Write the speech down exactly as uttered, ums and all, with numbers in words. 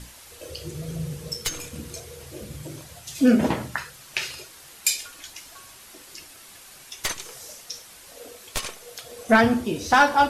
Mm. Crunchy. Shout out